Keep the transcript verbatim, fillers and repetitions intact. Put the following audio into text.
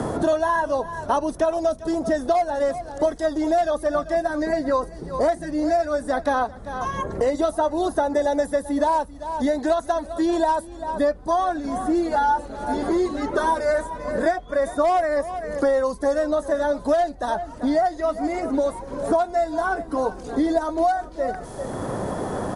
otro lado a buscar unos pinches dólares porque el dinero se lo quedan ellos. Ese dinero es de acá. Ellos abusan de la necesidad y engrosan filas de policías y militares represores, pero ustedes no se dan cuenta y ellos mismos son el narco y la muerte.